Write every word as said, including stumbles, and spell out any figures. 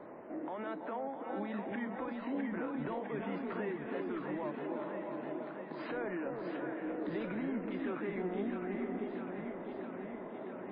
En un temps où il fut possible d'enregistrer cette voix, seule l'Église qui se réunit